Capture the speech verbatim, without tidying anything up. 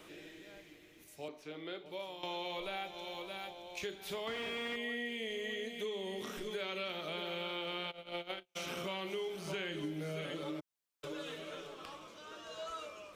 فاطمه بالد که توی دخترش خانوم زینب